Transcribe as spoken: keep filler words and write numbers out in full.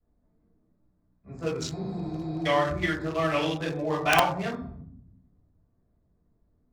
And so this morning we are here to learn a little bit more about him.